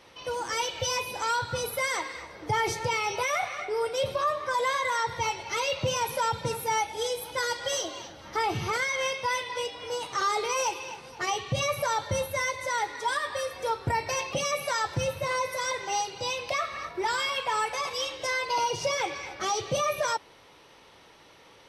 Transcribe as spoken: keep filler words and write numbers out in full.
To I P S officer, the standard uniform color of an I P S officer is khaki. I have a gun with me always. I P S officers, our job is to protect. I P S officers are maintain the law and order in the nation. I P S